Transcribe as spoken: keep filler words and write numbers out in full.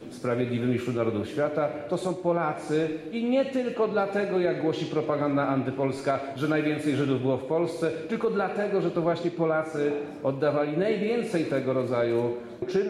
sprawiedliwymi wśród narodów świata, to są Polacy i nie tylko dlatego, jak głosi propaganda antypolska, że najwięcej Żydów było w Polsce, tylko dlatego, że to właśnie Polacy oddawali najwięcej tego rodzaju czynów.